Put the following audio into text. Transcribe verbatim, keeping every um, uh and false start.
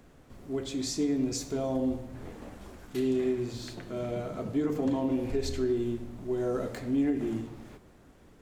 What you see in this film is uh, a beautiful moment in history where a community